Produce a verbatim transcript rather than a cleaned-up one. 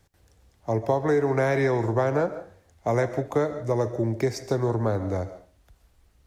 El poble era una àrea urbana a l'època de la conquesta normanda.